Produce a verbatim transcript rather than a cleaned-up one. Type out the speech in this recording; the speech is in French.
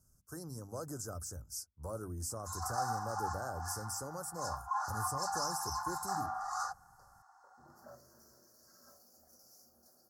premium luggage options, buttery soft Italian leather bags, and so much more. And it's all priced at fifty dollars.